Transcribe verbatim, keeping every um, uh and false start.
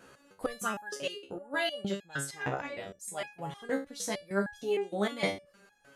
Quince offers a range of must-have items like one hundred percent European linen,